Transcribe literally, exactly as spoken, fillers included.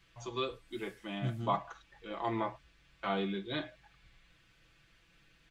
üretmeye Hı-hı. bak, e, anlat hikayeleri.